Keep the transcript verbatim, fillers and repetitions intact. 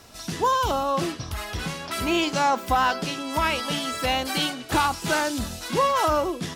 Whoa! Nigga fucking white me sending cops and whoa!